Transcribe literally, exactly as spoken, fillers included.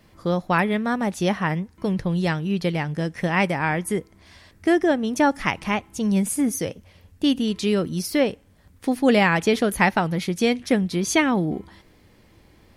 和华人妈妈杰涵共同养育着两个可爱的儿子。哥哥名叫凯凯，今年四岁，弟弟只有一岁。夫妇俩接受采访的时间正值下午。